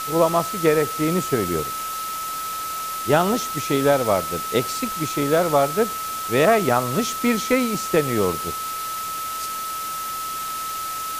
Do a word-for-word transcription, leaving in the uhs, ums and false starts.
uygulaması gerektiğini söylüyoruz. Yanlış bir şeyler vardır, eksik bir şeyler vardır veya yanlış bir şey isteniyordur.